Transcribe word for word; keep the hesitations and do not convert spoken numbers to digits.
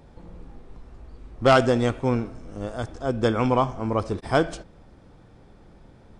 بعد أن يكون أدى العمرة عمرة الحج